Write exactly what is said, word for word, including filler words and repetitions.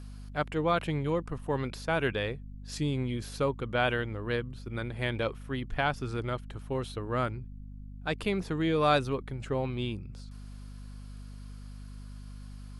After watching your performance Saturday, seeing you soak a batter in the ribs and then hand out free passes enough to force a run, I came to realize what control means.